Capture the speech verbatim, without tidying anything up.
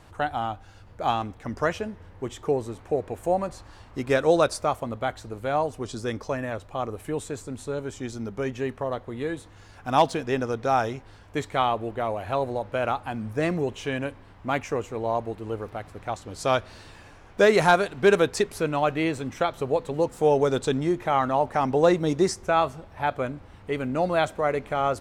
uh, um, compression, which causes poor performance. You get all that stuff on the backs of the valves, which is then cleaned out as part of the fuel system service using the B G product we use. And ultimately, at the end of the day, this car will go a hell of a lot better, and then we'll tune it, make sure it's reliable, deliver it back to the customer. So there you have it, a bit of a tips and ideas and traps of what to look for, whether it's a new car or an old car. And believe me, this does happen. Even normally aspirated cars,